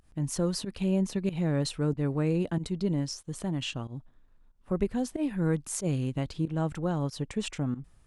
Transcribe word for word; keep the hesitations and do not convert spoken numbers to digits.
And so Sir Kay and Sir Gaheris rode their way unto Dinas the seneschal, for because they heard say that he loved well Sir Tristram,